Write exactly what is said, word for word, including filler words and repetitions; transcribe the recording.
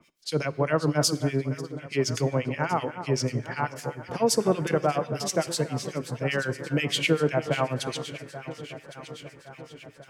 so that whatever messaging is going out is impactful. Tell us a little bit about the steps that you took there to make sure that balance was achieved.